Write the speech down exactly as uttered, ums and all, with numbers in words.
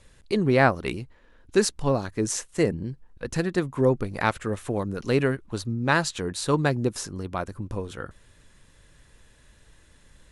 In reality, this plaque is thin, a tentative groping after a form that later was mastered so magnificently by the composer.